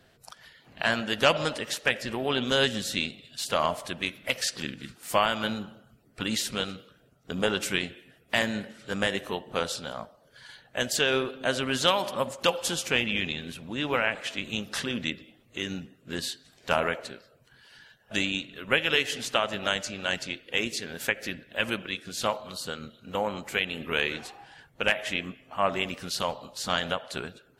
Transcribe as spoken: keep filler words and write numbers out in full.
And the government expected all emergency staff to be excluded, firemen, policemen, the military, and the medical personnel. And so, as a result of doctors' trade unions, we were actually included in this directive. The regulation started in nineteen ninety-eight and affected everybody, consultants and non-training grades, but actually hardly any consultants signed up to it.